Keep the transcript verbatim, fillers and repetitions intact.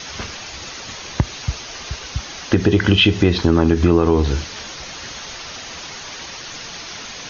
Ты переключи песню на «Любила розы».